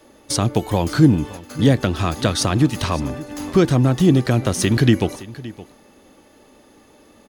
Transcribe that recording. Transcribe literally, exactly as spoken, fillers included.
ศาลปกครองขึ้นแยกต่างหากจากศาลยุติธรรมเพื่อทำหน้าที่ในการตัดสินคดีปกครอง